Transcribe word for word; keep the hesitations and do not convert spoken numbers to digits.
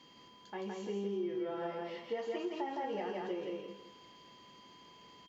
I see, right. We are same family, aren't we?